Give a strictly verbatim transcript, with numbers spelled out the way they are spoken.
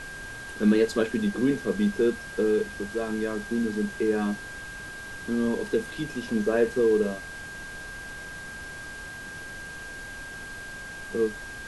Wenn man jetzt zum Beispiel die Grünen verbietet, äh, ich würde sagen, ja, Grüne sind eher äh, auf der friedlichen Seite oder äh,